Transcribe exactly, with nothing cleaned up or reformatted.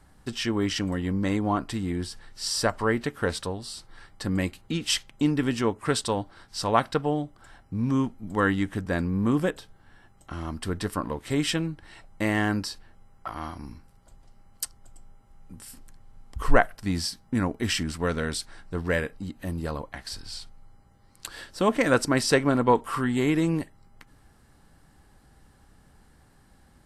situation where you may want to use separate the crystals to make each individual crystal selectable, move, where you could then move it um, to a different location and um, correct these you know issues where there's the red and yellow X's. So okay, that's my segment about creating